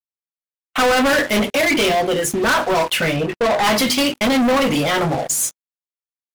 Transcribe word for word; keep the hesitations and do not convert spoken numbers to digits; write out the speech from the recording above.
However, an Airedale that is not well trained will agitate and annoy the animals.